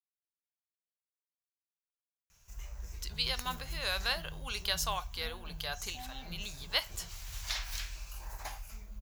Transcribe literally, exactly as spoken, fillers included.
Man behöver olika saker, olika tillfällen i livet.